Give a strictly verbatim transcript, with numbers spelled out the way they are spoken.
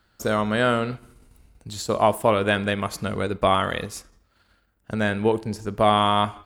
there on my own. Just thought, I'll follow them. They must know where the bar is. And then walked into the bar,